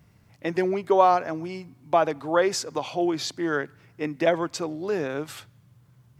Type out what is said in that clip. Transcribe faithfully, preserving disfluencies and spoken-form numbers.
And then we go out and we, by the grace of the Holy Spirit, endeavor to live